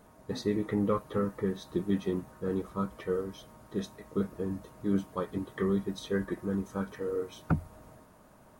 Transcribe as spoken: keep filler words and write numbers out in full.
The Semiconductor Test Division manufactures test equipment used by integrated circuit manufacturers.